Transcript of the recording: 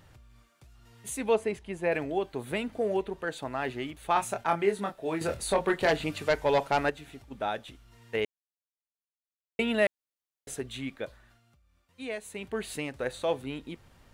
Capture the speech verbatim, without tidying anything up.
Se vocês quiserem outro, vem com outro personagem aí, faça a mesma coisa, só porque a gente vai colocar na dificuldade dez. Bem legal essa dica. E é cem por cento, é só vir e